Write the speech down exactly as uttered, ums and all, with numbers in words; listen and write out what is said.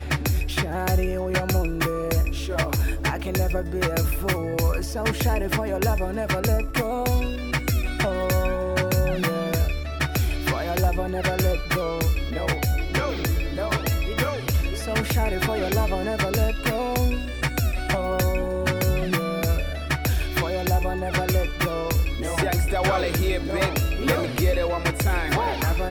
Shawty, we are Monday. Sure, I can never be a fool. So shawty, for your love I'll never let go. Oh yeah, for your love I'll never let go. No, no, no, no. So shawty, for your love I'll never let go. Oh yeah, for your love I'll never let go. No, Youngster Wally here, babe. Let me get it one more time.